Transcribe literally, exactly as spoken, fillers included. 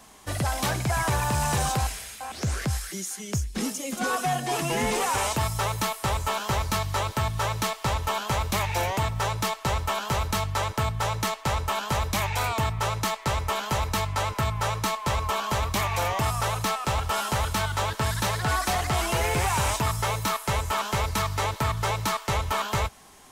This is D J